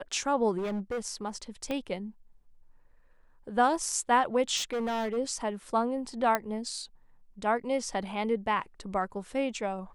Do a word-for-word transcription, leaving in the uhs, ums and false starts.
what trouble the abyss must have taken. Thus that which Skinardus had flung into darkness, darkness had handed back to Barkilphedro.